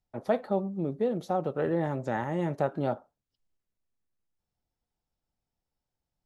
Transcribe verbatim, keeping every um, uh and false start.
Hàng fake không? Mình biết làm sao được đây là hàng giả hay hàng thật nhỉ?